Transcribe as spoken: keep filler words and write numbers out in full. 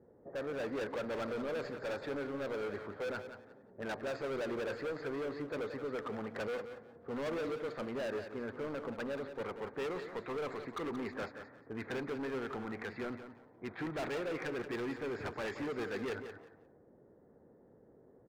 La tarde de ayer, cuando abandonó las instalaciones de una radiodifusora, en la Plaza de la Liberación se dieron cita a los hijos del comunicador, su novia y otros familiares, quienes fueron acompañados por reporteros, fotógrafos y columnistas de diferentes medios de comunicación. Itzul Barrera, hija del periodista desaparecido desde ayer,